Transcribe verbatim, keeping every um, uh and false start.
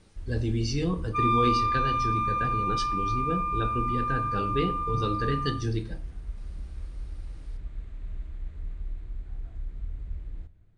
La divisió atribueix a cada adjudicatari en exclusiva la propietat del bé o del dret adjudicat.